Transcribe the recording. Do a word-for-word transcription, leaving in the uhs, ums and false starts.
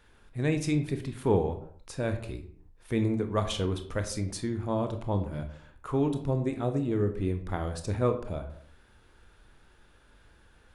In eighteen fifty-four, Turkey, feeling that Russia was pressing too hard upon her, called upon the other European powers to help her.